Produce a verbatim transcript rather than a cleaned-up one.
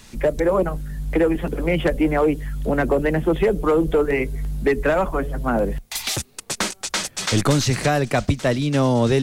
Pero bueno, creo que eso también ya tiene hoy una condena social producto de, del trabajo de esas madres. El concejal capitalino del